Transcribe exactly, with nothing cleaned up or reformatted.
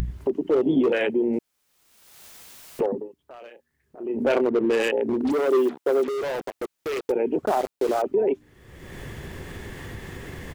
potuto dire di un modo, stare all'interno delle migliori squadre d'Europa, per giocare, direi